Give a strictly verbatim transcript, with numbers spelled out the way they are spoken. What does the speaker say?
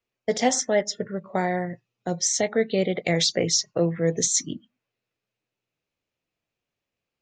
The test flights would require of segregated airspace over the sea.